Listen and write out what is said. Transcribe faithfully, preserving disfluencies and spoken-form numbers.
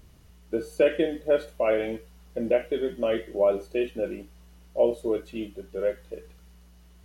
The second test firing, conducted at night while stationary, also achieved a direct hit.